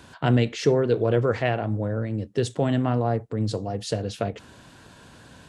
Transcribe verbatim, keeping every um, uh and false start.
I make sure that whatever hat I'm wearing at this point in my life brings a life satisfaction.